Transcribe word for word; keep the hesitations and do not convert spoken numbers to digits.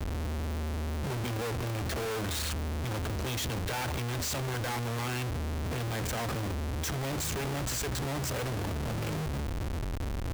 we'll be working towards, you know, completion of documents somewhere down the line. Am I talking two months, three months, six months? I don't know. I mean,